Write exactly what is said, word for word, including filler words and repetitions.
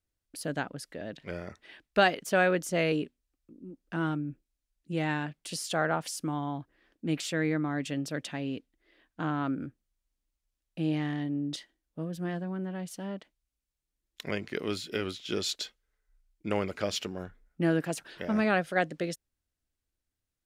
So that was good. Yeah. But so I would say, um, yeah, just start off small, make sure your margins are tight. Um, and what was my other one that I said? I think it was, it was just knowing the customer. Know the customer. Yeah. Oh my God, I forgot the biggest